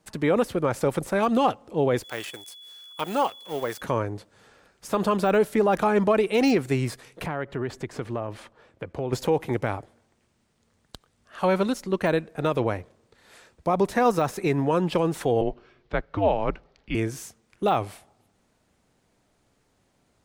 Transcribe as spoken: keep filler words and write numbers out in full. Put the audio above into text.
have to be honest with myself and say, I'm not always patient. I'm not always kind. Sometimes I don't feel like I embody any of these characteristics of love that Paul is talking about. However, let's look at it another way. The Bible tells us in First John four that God is love.